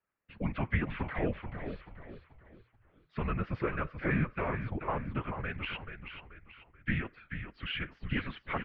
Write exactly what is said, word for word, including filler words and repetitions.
unter Wert verkaufen muss, sondern es ist ein Appell dazu, andere Menschen Wert zu schätzen. Dieses Paket